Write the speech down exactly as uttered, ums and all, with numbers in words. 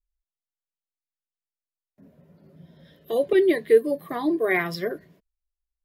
Open your Google Chrome browser